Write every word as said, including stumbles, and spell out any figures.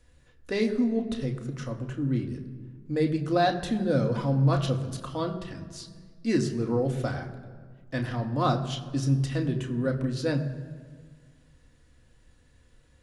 They who will take the trouble to read it may be glad to know how much of its contents is literal fact, and how much is intended to represent